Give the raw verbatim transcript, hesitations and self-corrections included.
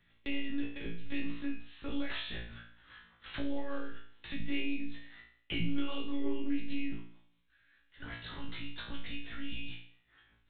in Vincent's selection for today's inaugural review in our twenty twenty-three